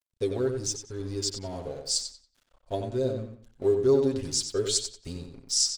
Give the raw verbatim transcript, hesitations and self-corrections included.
They were his earliest models. On them were builded his first themes.